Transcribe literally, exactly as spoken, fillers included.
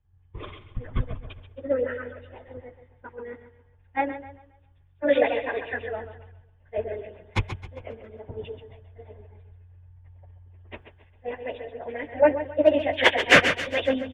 It's really not much that I can supplement. And I'm really like how it turns out. They really like everyone has a change. So you have to make sure it's not on there. So if they do touch your face, just make sure you